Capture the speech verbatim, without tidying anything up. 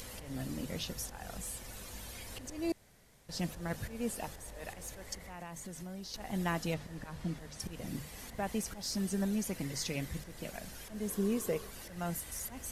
Finland leadership styles. Continuing from our previous episode, I spoke to badasses Militia and Nadia from Gothenburg, Sweden, about these questions in the music industry in particular. And is music the most sexist